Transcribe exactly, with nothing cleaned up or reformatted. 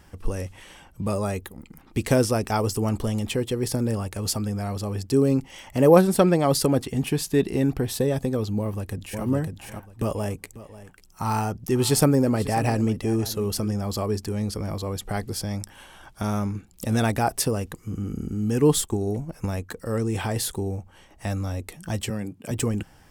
play. But like, because like I was the one playing in church every Sunday, like it was something that I was always doing, and it wasn't something I was so much interested in per se. I think I was more of like a drummer, like a drum, like but like, but like, uh, it was just something that my dad had me do. So it was something that I was always doing, something I was always practicing. Um, and then I got to like middle school and like early high school, and like I joined, I joined.